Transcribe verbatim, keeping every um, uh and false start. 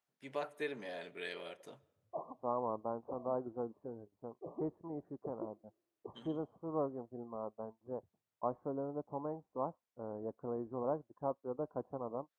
Bir bak derim yani Braveheart'a. Tamam abi, ben sana daha güzel bir şey önereceğim. Catch Me If You Can abi. Steven Spielberg'in filmi abi bence. Başrollerinde Tom Hanks var. E, yakalayıcı olarak. DiCaprio da kaçan adam.